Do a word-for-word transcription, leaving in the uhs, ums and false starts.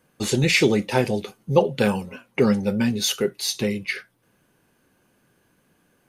It was initially titled "Meltdown" during the manuscript stage.